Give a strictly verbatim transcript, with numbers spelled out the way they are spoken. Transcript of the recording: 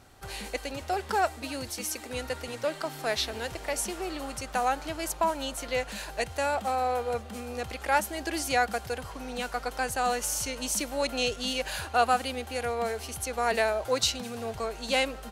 Это не только бьюти-сегмент, это не только фэшн, но это красивые люди, талантливые исполнители, это э, прекрасные друзья, которых у меня, как оказалось, и сегодня, и э, во время первого фестиваля очень много. И я им